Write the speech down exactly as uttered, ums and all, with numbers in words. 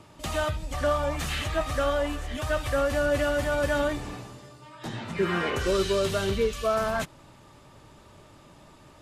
Gấp đôi, gấp đôi, gấp đôi đôi đôi đôi đôi. Đừng để vội vội vàng đi qua.